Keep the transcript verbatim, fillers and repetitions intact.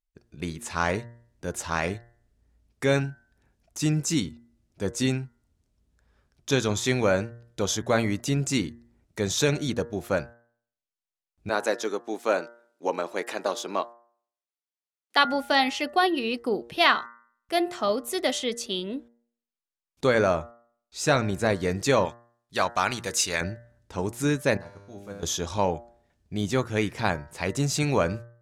理财的财跟经济的经，这种新闻都是关于经济跟生意的部分。那在这个部分我们会看到什么？大部分是关于股票跟投资的事情。对了，像你在研究要把你的钱投资在哪个部分的时候，你就可以看财经新闻。